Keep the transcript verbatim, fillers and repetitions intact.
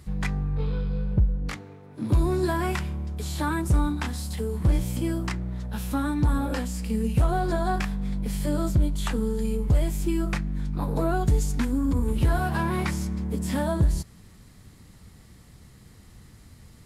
Moonlight, it shines on us two. With you, I find my rescue. Your love, it fills me truly. With you, my world is new. Your eyes, they tell us